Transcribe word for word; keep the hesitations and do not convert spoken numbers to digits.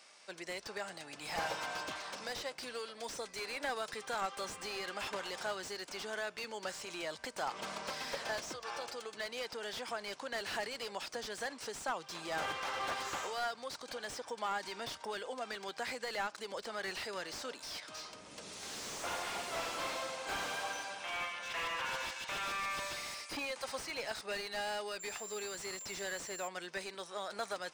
والبداية بعناوينها. مشاكل المصدرين وقطاع التصدير محور لقاء وزير التجارة بممثلي القطاع. السلطات اللبنانية ترجح أن يكون الحريري محتجزا في السعودية. وموسكو تنسق مع دمشق والأمم المتحدة لعقد مؤتمر الحوار السوري. في تفاصيل أخبارنا وبحضور وزير التجارة السيد عمر الباهي، نظمت